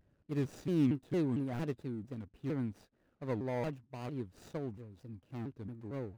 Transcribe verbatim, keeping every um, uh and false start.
It is seen, too, in the attitudes and appearance of a large body of soldiers encamped in a grove.